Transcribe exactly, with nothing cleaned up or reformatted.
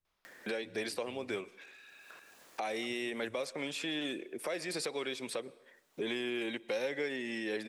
Daí, daí ele se torna um modelo. Aí, mas basicamente faz isso esse algoritmo, sabe? Ele, ele pega e